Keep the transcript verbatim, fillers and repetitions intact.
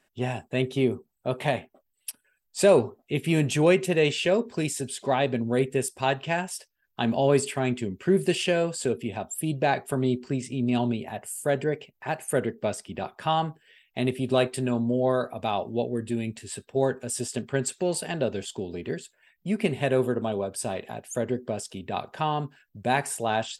Yeah, thank you. Okay. So if you enjoyed today's show, please subscribe and rate this podcast. I'm always trying to improve the show. So if you have feedback for me, please email me at frederick at frederick buskey dot com. And if you'd like to know more about what we're doing to support assistant principals and other school leaders, you can head over to my website at frederick buskey dot com backslash